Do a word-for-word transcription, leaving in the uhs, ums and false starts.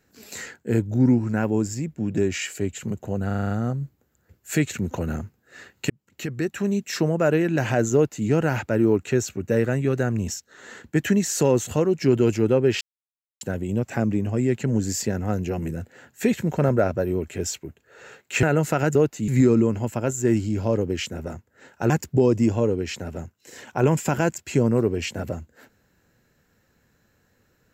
گروه نوازی بودش فکر میکنم فکر میکنم که که بتونید شما برای لحظاتی، یا رهبری ارکستر بود دقیقا یادم نیست، بتونید سازها رو جدا جدا بشنوی. اینا تمرین هاییه که موزیسین ها انجام میدن. فکر میکنم رهبری ارکستر بود که الان فقط ذاتی ویولون ها، فقط زهی ها رو بشنوم، الان بادی ها رو بشنوم، الان فقط پیانو رو بشنوم.